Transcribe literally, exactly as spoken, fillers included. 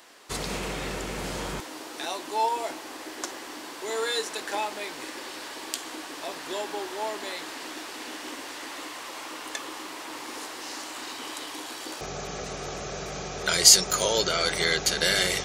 Al Gore, where is the coming of global warming? Nice and cold out here today.